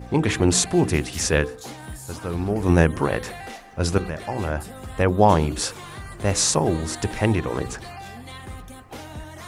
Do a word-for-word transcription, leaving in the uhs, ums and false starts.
Englishmen sported, he said, as though more than their bread, as though their honour, their wives, their souls depended on it.